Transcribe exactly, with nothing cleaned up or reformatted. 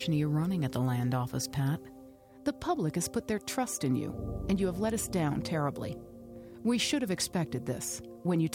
You're running at the land office, Pat. The public has put their trust in you, and you have let us down terribly. We should have expected this when you